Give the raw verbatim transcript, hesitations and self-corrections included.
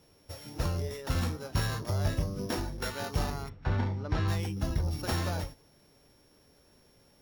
Yeah, let's do that shit, right? Grab that lime, lemonade, let's take it back.